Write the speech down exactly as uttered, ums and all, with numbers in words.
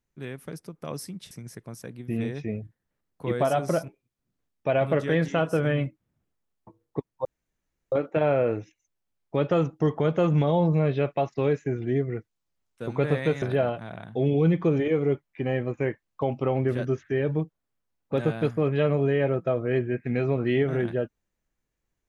ler faz total sentido. Assim, você consegue Sim, ver sim. E parar coisas pra, parar no pra dia a dia, pensar assim. também quantas, quantas, por quantas mãos, né, já passou esses livros. Por quantas Também, pessoas já. a, Um único livro, que nem você comprou um livro já, do sebo, quantas é, pessoas já não leram, talvez, esse mesmo livro e é, já